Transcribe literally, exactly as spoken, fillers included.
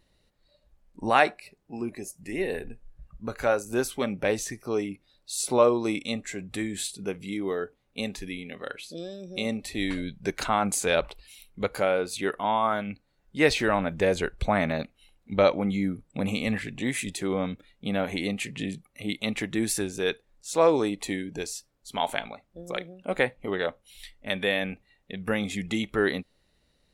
like Lucas did, because this one basically slowly introduced the viewer into the universe, mm-hmm. into the concept, because you're on, yes, you're on a desert planet, but when you when he introduced you to him, you know, he introduce he introduces it slowly to this small family. It's mm-hmm. like, okay, here we go. And then it brings you deeper in.